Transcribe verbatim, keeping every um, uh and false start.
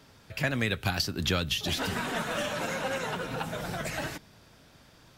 I kind of made a pass at the judge. Just.